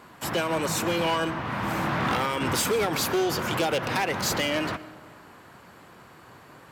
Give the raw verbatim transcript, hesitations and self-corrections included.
Down on the swing arm. Um, the swing arm spools, if you got a paddock stand,